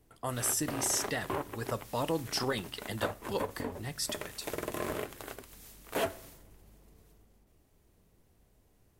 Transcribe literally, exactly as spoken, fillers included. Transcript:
on a city step with a bottled drink and a book next to it.